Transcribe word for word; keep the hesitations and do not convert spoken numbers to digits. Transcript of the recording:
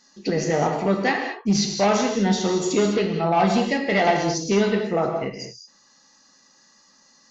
cicles de la flota disposi d'una solució tecnològica per a la gestió de flotes.